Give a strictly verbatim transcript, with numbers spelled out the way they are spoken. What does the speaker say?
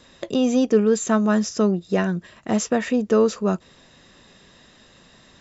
easy to lose someone so young, especially those who are